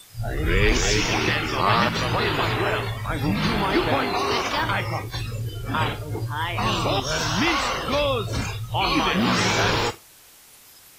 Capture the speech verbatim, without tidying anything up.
This is hot. I will do my best. I promise. I will hire. Meat goes on my